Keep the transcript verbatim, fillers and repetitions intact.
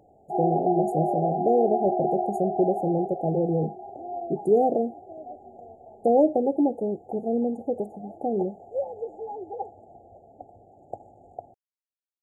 Tenemos las zonas verdes, hay partes que son puro cemento, calor y tierra. Todo depende como que, que realmente es lo que estás buscando.